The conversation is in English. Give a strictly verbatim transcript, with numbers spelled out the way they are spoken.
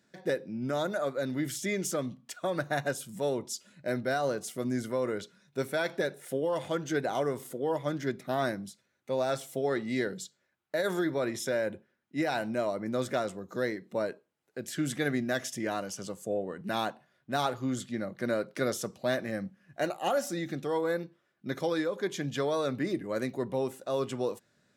that none of, and we've seen some dumbass votes and ballots from these voters, the fact that four hundred out of four hundred times the last four years, everybody said, yeah, no, I mean, those guys were great, but it's who's going to be next to Giannis as a forward, not not who's, you know, gonna gonna supplant him. And honestly, you can throw in Nikola Jokic and Joel Embiid, who I think were both eligible